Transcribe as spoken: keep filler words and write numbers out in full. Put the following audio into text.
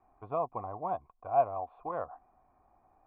was up when I went, that I'll swear.